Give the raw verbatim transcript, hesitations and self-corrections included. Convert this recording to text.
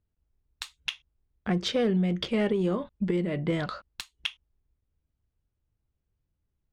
Acel med ki aryo bedo adek.